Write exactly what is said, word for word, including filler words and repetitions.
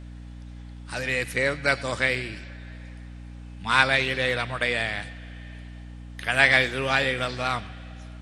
அதிலே சேர்ந்த தொகை மாலையிலே நம்முடைய கழக நிர்வாகிகளெல்லாம்